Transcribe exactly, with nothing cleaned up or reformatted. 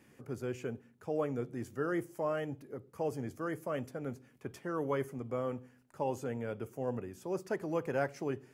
position, culling the, these very fine, uh, causing these very fine tendons to tear away from the bone, causing uh, deformities. So let's take a look at actually